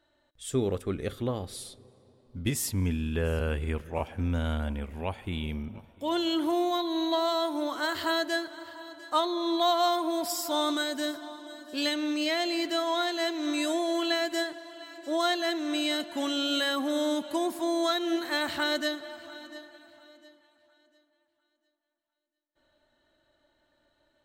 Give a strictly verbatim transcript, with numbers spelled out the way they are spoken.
سورة الإخلاص. بسم الله الرحمن الرحيم. قل هو الله أحد الله الصمد لم يلد ولم يولد ولم يكن له كفوا أحد.